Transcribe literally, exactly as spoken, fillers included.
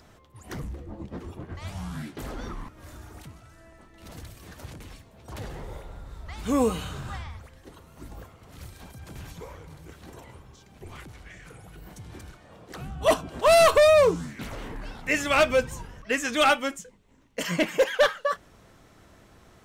Whew. Oh, oh, this is what happens. This is what happens.